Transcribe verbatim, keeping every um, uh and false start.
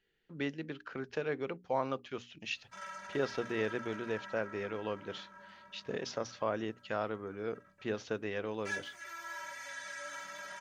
belli bir kritere göre puanlatıyorsun işte. Piyasa değeri bölü defter değeri olabilir. İşte esas faaliyet karı bölü piyasa değeri olabilir.